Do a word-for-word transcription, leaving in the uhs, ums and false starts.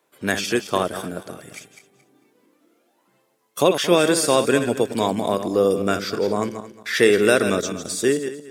Nəşri tarixinə dair. Xalq şairi Sabirin Hop-Hopnamə adlı məşhur olan şeirlər məcmuəsi